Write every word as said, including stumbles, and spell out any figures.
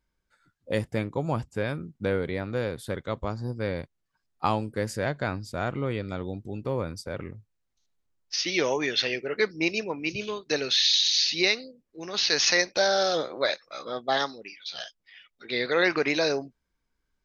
Estén como estén, deberían de ser capaces de, aunque sea cansarlo y en algún punto vencerlo. Sí, obvio, o sea, yo creo que mínimo, mínimo de los cien unos sesenta bueno, va- van a morir, o sea, porque yo creo que el gorila de un